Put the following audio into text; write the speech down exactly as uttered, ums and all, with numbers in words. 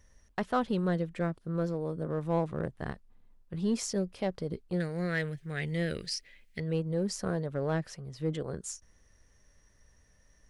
I thought he might have dropped the muzzle of the revolver at that, but he still kept it in a line with my nose and made no sign of relaxing his vigilance.